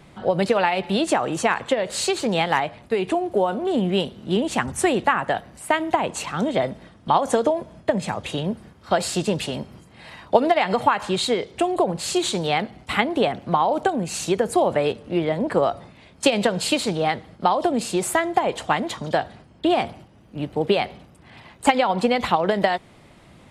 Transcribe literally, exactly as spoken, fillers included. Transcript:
我们就来比较一下这七十年来对中国命运影响最大的三代强人毛泽东、邓小平和习近平。我们的两个话题是中共七十年，盘点毛邓习的作为与人格，见证七十年毛邓习三代传承的变与不变。参加我们今天讨论的